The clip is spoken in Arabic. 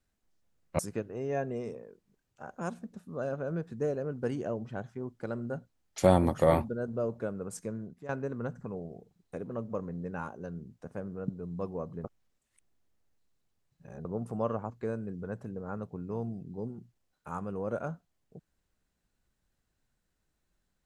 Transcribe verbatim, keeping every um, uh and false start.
بس كان ايه يعني، عارف انت في في ايام ابتدائي، الايام البريئه ومش عارف ايه والكلام ده، فاهمك وشغل اه. البنات بقى والكلام ده. بس كان في عندنا بنات كانوا تقريبا اكبر مننا عقلا، انت فاهم، البنات بينضجوا قبلنا. يعني جم في مره حط كده ان البنات اللي معانا كلهم جم عملوا ورقه